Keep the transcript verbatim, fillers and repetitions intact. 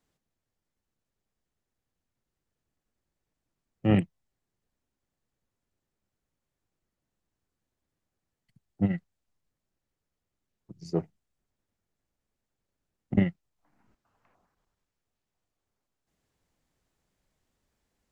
مم. مم. بالظبط. مم.